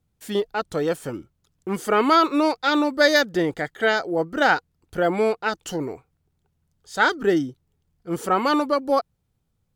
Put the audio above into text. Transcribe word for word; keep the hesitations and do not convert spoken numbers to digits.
fi atɔyɛ fam. Mframa no ano bɛyɛ den kakra wɔ bere a prɛmo ato no. Saa bere yi, mframa no bɛbɔ